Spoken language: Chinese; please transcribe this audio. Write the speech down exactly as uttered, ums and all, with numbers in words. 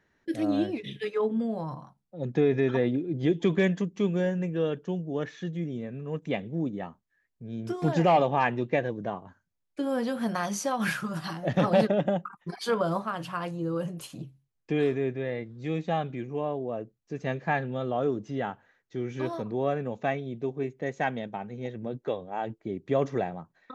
就他英语式的幽默。嗯，对对对，有有就跟中就跟那个中国诗句里面那种典故一样，你不知道的对话你就 get 不到。对，就很难笑出来。那我就是文化差异的问题。对对对，你就像比如说我之前看什么《老友记》啊，就是很哦，多那种翻译都会在下面把那些什么梗啊给标出来嘛，